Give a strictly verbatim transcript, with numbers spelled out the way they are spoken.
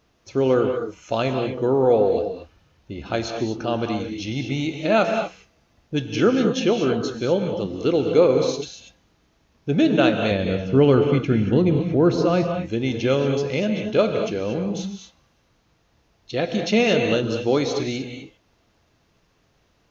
thriller Final Girl, the high school comedy G B F, the German children's film The Little Ghost, The Midnight Man, a thriller featuring William Forsythe, Vinnie Jones, and Doug Jones. Jackie Chan lends voice to the